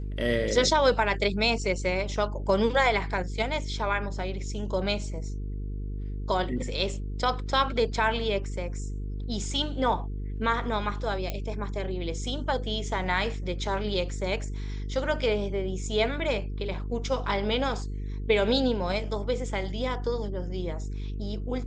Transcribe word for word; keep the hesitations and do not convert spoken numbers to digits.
Yo Eh, ya voy para tres meses, ¿eh? Yo co- con una de las canciones ya vamos a ir cinco meses. Con, es Talk Talk de Charlie X X. Y sin, no, más, no, más todavía, este es más terrible. Sympathy is a Knife de Charlie X X. Yo creo que desde diciembre que la escucho al menos, pero mínimo, ¿eh? Dos veces al día, todos los días. Y